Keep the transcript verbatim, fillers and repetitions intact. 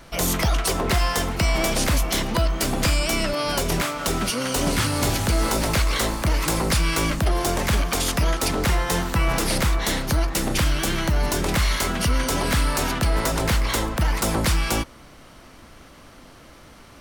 Искал тебя вечность, будто диод. Как на диод. Искал тебя вечность, будто диод. Как на диод.